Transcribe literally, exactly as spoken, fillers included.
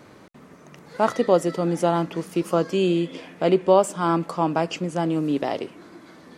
وقتی بازی تو میذارن تو فیفا دی ولی باز هم کامبک میزنی و میبری.